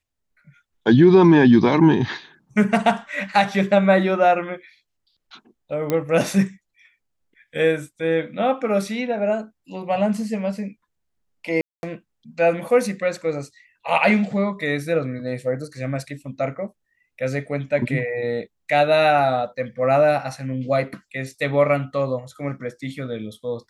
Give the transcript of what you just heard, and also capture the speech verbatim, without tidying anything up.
Ayúdame a ayudarme. Ayúdame a ayudarme. La mejor frase. Este, no, pero sí, la verdad, los balances se me hacen de las mejores y peores cosas. Ah, hay un juego que es de los de mis favoritos que se llama Escape from Tarkov, que hace cuenta Ujú. que cada temporada hacen un wipe, que es te borran todo. Es como el prestigio de los juegos.